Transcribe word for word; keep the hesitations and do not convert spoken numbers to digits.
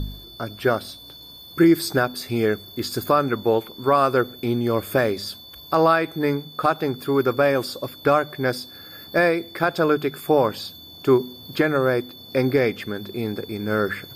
Adjust. Brief snaps here is the thunderbolt rather in your face. A lightning cutting through the veils of darkness, a catalytic force to generate engagement in the inertia.